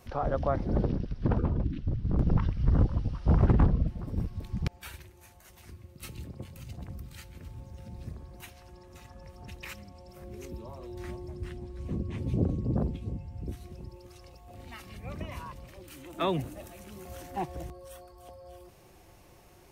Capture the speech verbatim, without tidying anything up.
Thoại ra quay. Ông